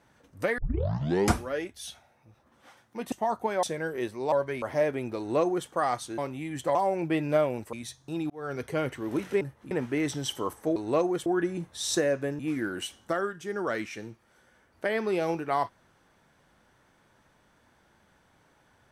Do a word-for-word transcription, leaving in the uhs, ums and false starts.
Very low rates. Parkway Center is largely for having the lowest prices on used. Long been known for these anywhere in the country. We've been in business for four, the lowest forty-seven years. Third generation, family owned and operated.